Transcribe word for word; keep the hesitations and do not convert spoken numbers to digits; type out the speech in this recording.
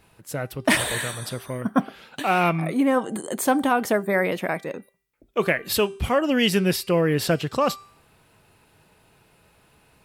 It's, that's what the couple comments are for. Um, you know, some dogs are very attractive. Okay, so part of the reason this story is such a cluster